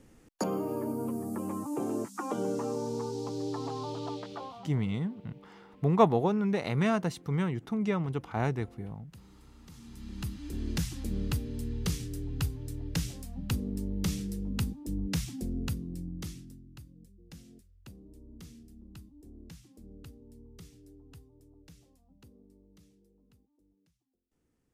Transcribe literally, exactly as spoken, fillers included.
느낌이 뭔가 먹었는데 애매하다 싶으면 유통기한 먼저 봐야 되고요.